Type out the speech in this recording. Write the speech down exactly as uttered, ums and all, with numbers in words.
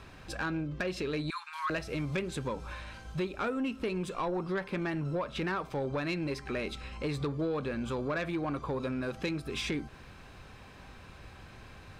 and basically you're more or less invincible. The only things I would recommend watching out for when in this glitch is the wardens, or whatever you want to call them, the things that shoot